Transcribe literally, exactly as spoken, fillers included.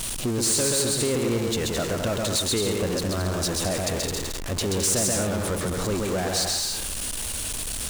He was so severely injured that the doctors feared that his mind was affected, and he was sent home for complete rest.